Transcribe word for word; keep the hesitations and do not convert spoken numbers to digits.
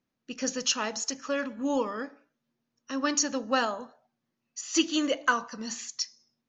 because the tribes declared war, I went to the well, seeking the alchemist.